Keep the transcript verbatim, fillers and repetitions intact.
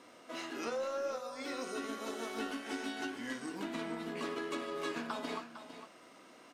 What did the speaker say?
love you.